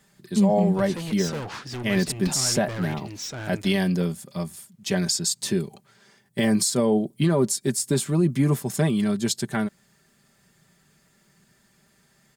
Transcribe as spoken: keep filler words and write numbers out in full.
is mm-hmm. all right here, and it's been set now at the end of, of Genesis two. And so, you know, it's it's this really beautiful thing, you know, just to kind of